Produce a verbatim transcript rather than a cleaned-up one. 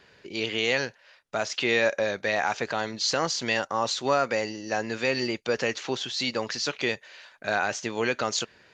est réelle parce que euh, ben, elle fait quand même du sens, mais en soi, ben, la nouvelle est peut-être fausse aussi. Donc, c'est sûr que euh, à ce niveau-là, quand tu